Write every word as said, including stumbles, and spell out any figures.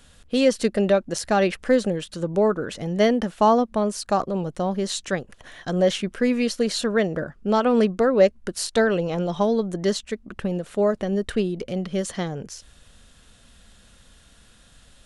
He is to conduct the Scottish prisoners to the borders, and then to fall upon Scotland with all his strength, unless you previously surrender, not only Berwick, but Stirling and the whole of the district between the Forth and the Tweed into his hands.